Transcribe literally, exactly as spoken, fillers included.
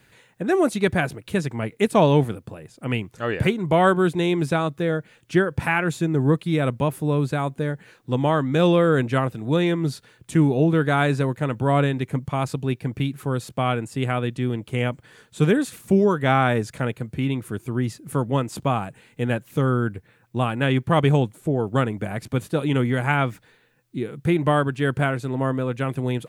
And then once you get past McKissic, Mike, it's all over the place. I mean, oh, yeah. Peyton Barber's name is out there. Jarrett Patterson, the rookie out of Buffalo, is out there. Lamar Miller and Jonathan Williams, two older guys that were kind of brought in to com- possibly compete for a spot and see how they do in camp. So there's four guys kind of competing for three for one spot in that third line. Now, you probably hold four running backs, but still, you know, you have you know, Peyton Barber, Jarrett Patterson, Lamar Miller, Jonathan Williams,